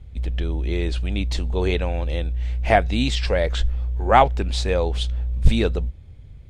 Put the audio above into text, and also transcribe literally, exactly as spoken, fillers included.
to do is we need to go ahead on and have these tracks route themselves via the